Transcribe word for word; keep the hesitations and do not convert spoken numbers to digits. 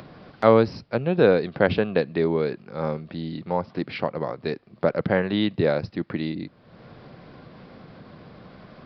I was under the impression that they would um, be more slipshod about it, but apparently they are still pretty